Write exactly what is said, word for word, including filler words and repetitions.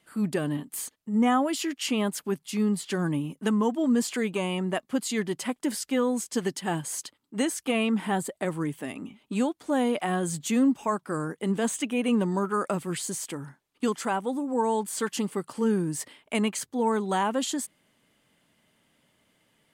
whodunits. Now is your chance with June's Journey, the mobile mystery game that puts your detective skills to the test. This game has everything. You'll play as June Parker investigating the murder of her sister. You'll travel the world searching for clues and explore lavish